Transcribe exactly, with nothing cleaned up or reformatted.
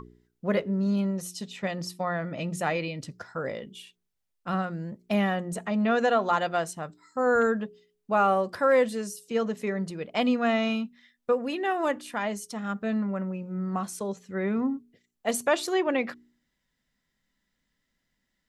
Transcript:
what it means to transform anxiety into courage. Um, and I know that a lot of us have heard, well, courage is feel the fear and do it anyway. But we know what tries to happen when we muscle through, especially when it